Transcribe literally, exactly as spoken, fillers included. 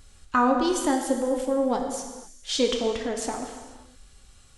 I'll be sensible for once, she told herself.